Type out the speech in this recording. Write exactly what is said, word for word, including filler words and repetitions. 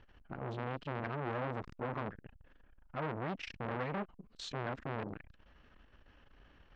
I was making now well over four hundred. I would reach Laredo soon after midnight.